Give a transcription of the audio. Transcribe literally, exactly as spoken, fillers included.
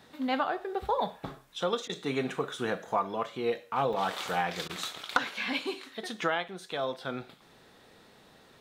never opened before. So let's just dig into it because we have quite a lot here. I like dragons. Okay. It's a dragon skeleton.